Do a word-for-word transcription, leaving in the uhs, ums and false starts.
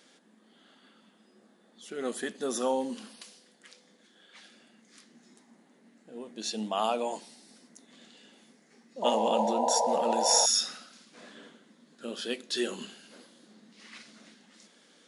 Schöner Fitnessraum. Ja, ein bisschen mager. Aber ansonsten alles perfekt hier.